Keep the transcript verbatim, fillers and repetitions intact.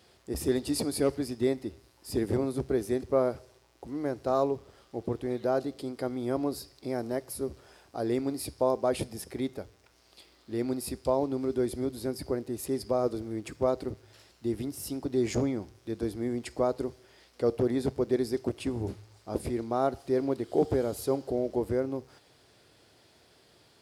Excelentíssimo senhor presidente, servimos o presente para cumprimentá-lo, uma oportunidade que encaminhamos em anexo à Lei Municipal abaixo descrita. Lei Municipal número dois mil duzentos e quarenta e seis barra dois mil e vinte e quatro, de vinte e cinco de junho de dois mil e vinte e quatro, que autoriza o Poder Executivo a firmar termo de cooperação com o Governo